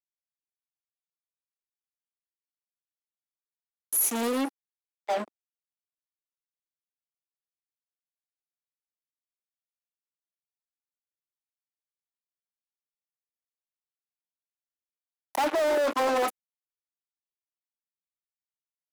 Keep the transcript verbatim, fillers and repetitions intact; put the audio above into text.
Sim, tá bom, eu vou